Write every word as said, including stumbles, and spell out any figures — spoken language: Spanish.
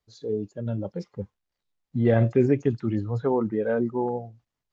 se dedican a la pesca. Y antes de que el turismo se volviera algo